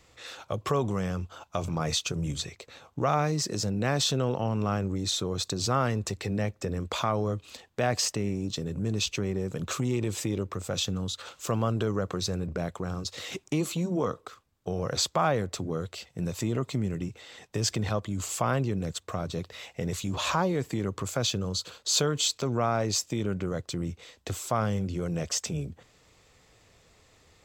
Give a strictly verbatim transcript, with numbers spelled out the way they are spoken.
a program of Maestra Music. Rise is a national online resource designed to connect and empower backstage and administrative and creative theater professionals from underrepresented backgrounds. If you work or aspire to work in the theater community, this can help you find your next project. And if you hire theater professionals, search the Rise Theater Directory to find your next team.